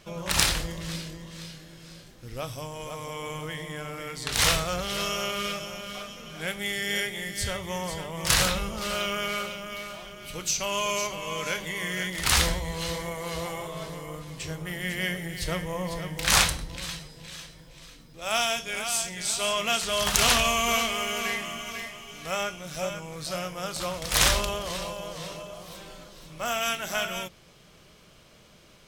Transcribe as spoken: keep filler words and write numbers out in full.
رهایی از غم نمیتوانم، تو چاره ای کن که میتوانم. بعد سی سال از آزاری من هنوزم از آزار، من هنوز